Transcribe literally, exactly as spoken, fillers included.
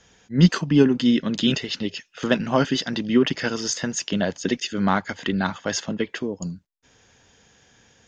Mikrobiologie und Gentechnik verwenden häufig Antibiotikaresistenzgene als selektive Marker für den Nachweis von Vektoren.